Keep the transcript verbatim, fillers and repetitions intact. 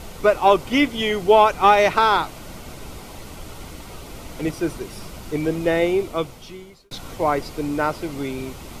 but I'll give you what I have. And he says this, in the name of Jesus Christ the Nazarene,